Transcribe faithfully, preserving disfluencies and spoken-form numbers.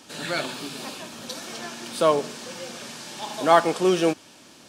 So, in our conclusion,